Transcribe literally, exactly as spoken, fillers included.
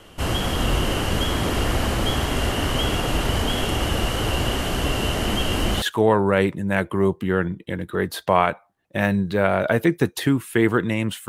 Score right in that group, you're in, in a great spot. And uh, I think the two favorite names for